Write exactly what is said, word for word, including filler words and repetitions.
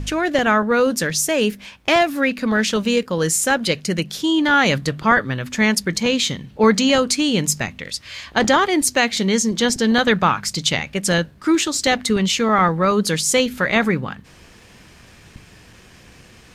ensure that our roads are safe, every commercial vehicle is subject to the keen eye of Department of Transportation, or D O T inspectors. A D O T inspection isn't just another box to check. It's a crucial step to ensure our roads are safe for everyone.